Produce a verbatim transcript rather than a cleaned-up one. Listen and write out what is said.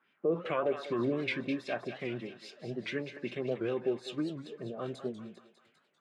Both products were reintroduced after changes, and the drink became available sweetened and unsweetened.